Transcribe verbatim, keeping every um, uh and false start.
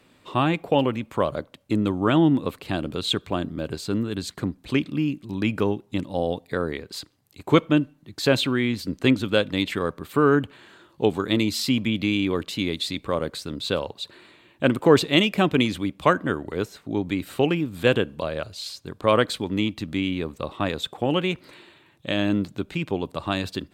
high-quality product in the realm of cannabis or plant medicine that is completely legal in all areas. Equipment, accessories, and things of that nature are preferred over any C B D or T H C products themselves. And of course, any companies we partner with will be fully vetted by us. Their products will need to be of the highest quality and the people of the highest integrity.